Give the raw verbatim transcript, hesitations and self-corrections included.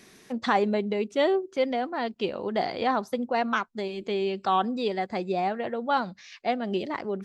Thầy mình được chứ, chứ nếu mà kiểu để học sinh qua mặt thì thì còn gì là thầy giáo nữa, đúng không? Em mà nghĩ lại buồn